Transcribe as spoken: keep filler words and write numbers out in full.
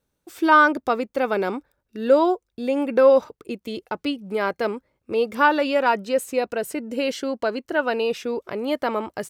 औफ्लाङ्ग् पवित्रवनं लो लिङ्ग्डोह् इति अपि ज्ञातं मेघालय राज्यस्य प्रसिद्धेषु पवित्रवनेषु अन्यतमम् अस्ति।